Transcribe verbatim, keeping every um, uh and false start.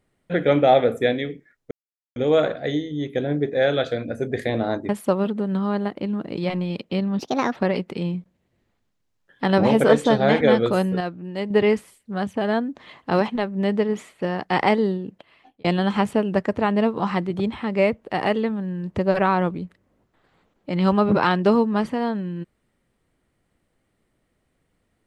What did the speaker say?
الكلام ده عبث يعني، اللي هو اي كلام بيتقال عشان اسد خانه عندي. حاسة برضو ان هو لا، إيه الم... يعني ايه المشكلة او فرقت ايه؟ انا ما بحس فرقتش اصلا ان حاجه احنا بس. كنا بندرس مثلا، او احنا بندرس اقل. يعني انا حاسة الدكاترة عندنا بيبقوا محددين حاجات اقل من تجارة عربي. يعني هما بيبقى عندهم مثلا